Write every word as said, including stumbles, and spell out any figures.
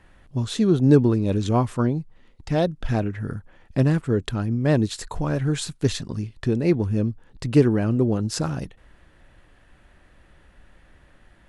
While she was nibbling at his offering, Tad patted her, and after a time managed to quiet her sufficiently to enable him to get around to one side.